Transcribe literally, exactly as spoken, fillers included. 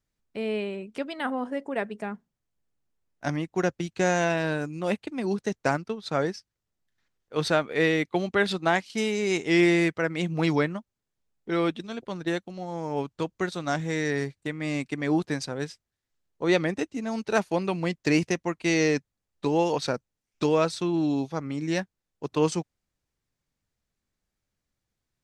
Eh, ¿qué opinas vos de Kurapika? A mí Kurapika no es que me guste tanto, ¿sabes? O sea, eh, como personaje eh, para mí es muy bueno, pero yo no le pondría como top personajes que me, que me gusten, ¿sabes? Obviamente tiene un trasfondo muy triste porque todo, o sea, toda su familia o todo su